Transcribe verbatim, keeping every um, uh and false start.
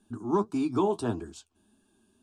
rookie goaltenders.